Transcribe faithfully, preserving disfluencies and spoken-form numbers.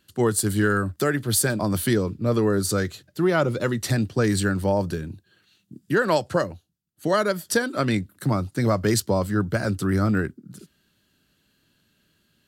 sports if you're thirty percent on the field. In other words, like three out of every ten plays you're involved in, you're an all-pro. Four out of ten? I mean, come on, think about baseball. If you're batting three hundred,